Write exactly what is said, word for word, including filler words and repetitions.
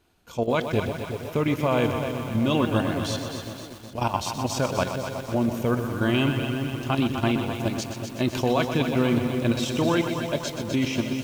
collected thirty-five milligrams. Wow, so what's that, like one third of a gram? Tiny, tiny little things. And collected during an historic expedition